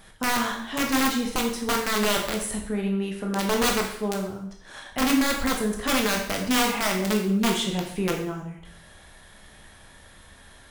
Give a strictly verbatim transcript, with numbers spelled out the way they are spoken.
Ah, how did you think to win my love by separating me from my beloved Florwald, and in my presence cutting off that dear hand that even you should have feared and honored?